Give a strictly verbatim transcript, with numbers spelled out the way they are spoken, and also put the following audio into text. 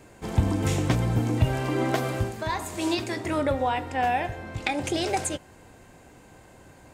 First, we need to throw the water and clean the chicken.